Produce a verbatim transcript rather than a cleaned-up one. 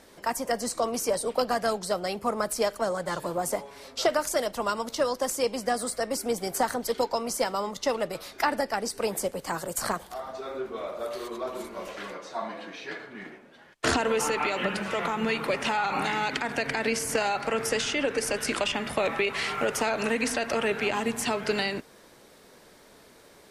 კაციტაძის კომისიას უკვე გადაუგზავნა ინფორმაცია ყველა დარღვევაზე. შეგახსენებთ, რომ ამომრჩეველთა სიების დაზუსტების მიზნით სახელმწიფო კომისიამ ამომრჩევლები კარდაკარის პრინციპით აღრიცხა. ხარვესები ალბათ უფრო გამოიკვეთა კარდაკარის პროცესში, როდესაც იყო შემთხვევები, როცა რეგისტრატორები არ იცავდნენ